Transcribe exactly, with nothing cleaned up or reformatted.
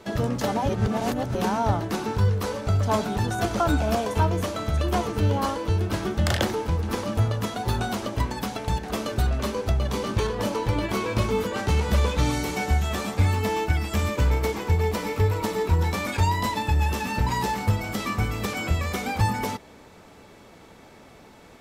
지금 전화해 주면 돼요. 저 리뷰 쓸 건데 서비스 챙겨주세요.